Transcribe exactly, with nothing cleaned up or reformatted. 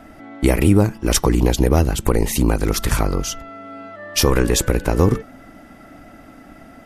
y arriba las colinas nevadas por encima de los tejados. Sobre el despertador,